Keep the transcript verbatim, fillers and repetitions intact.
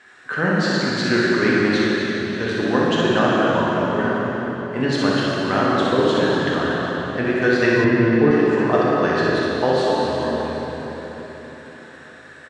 Currents is considered a great mystery because the worms could not come up from the ground, inasmuch as the ground was frozen at the time, and because they were reported from other places also in the world.